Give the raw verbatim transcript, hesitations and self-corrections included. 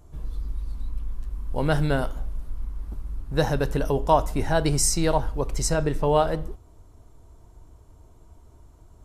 ومهما ذهبت الأوقات في هذه السيرة واكتساب الفوائد،